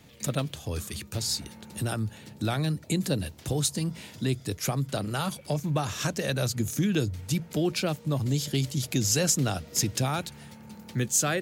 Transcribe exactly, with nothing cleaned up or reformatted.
verdammt häufig passiert. In einem langen Internet-Posting legte Trump danach, offenbar hatte er das Gefühl, dass die Botschaft noch nicht richtig gesessen hat. Zitat: Mit Zeit